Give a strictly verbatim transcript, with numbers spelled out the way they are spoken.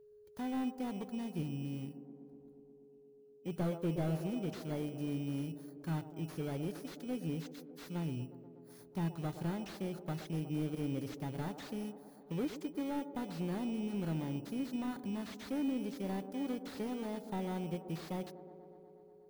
Talán te abok na dini. И ты должны быть свои гении, как и человечество есть свои. Так во Франции в последнее время реставрации выступила под знаменем романтизма на сцене литературы целая фаланга писать